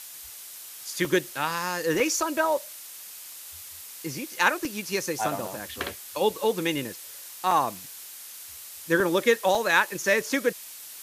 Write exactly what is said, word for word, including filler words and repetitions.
It's too good. Uh, are they Sunbelt? Is U- I don't think U T S A Sunbelt actually. Old Old Dominion is. Um, they're gonna look at all that and say it's too good.